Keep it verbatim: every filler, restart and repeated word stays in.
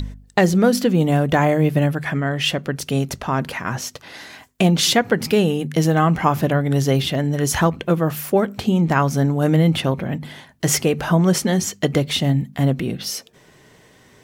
As most of you know, Diary of an Overcomer is Shepherd's Gate's podcast. And Shepherd's Gate is a nonprofit organization that has helped over fourteen thousand women and children escape homelessness, addiction, and abuse.